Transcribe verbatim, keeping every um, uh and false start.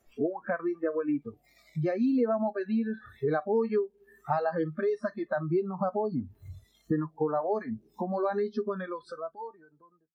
un jardín de abuelitos. Y ahí le vamos a pedir el apoyo a las empresas que también nos apoyen, que nos colaboren, como lo han hecho con el observatorio, en donde